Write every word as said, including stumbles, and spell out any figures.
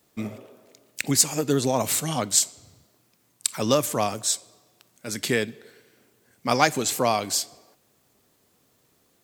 we saw that there was a lot of frogs. I love frogs as a kid. My life was frogs.